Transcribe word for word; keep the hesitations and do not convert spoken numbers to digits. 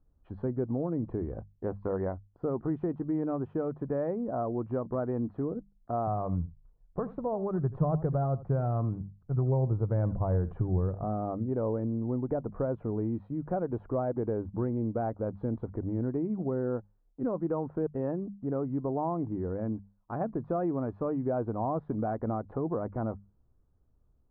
Should say good morning to you. Yes, sir, yeah. So appreciate you being on the show today. Uh, we'll jump right into it. Um, first of all, I wanted to talk about um, the World is a Vampire tour. Um, you know, and when we got the press release, you kind of described it as bringing back that sense of community where, you know, if you don't fit in, you know, you belong here. And I have to tell you, when I saw you guys in Austin back in October, I kind of